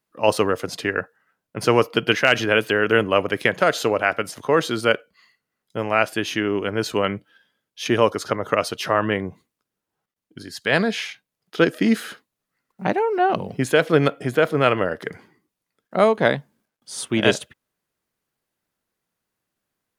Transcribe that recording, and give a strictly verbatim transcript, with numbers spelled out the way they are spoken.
also referenced here. And so what the, the tragedy that is they're, they're in love, but they can't touch. So what happens, of course, is that in the last issue and this one, She-Hulk has come across a charming, is he Spanish type thief? I don't know. He's definitely not, he's definitely not American. Oh, okay. Sweetest.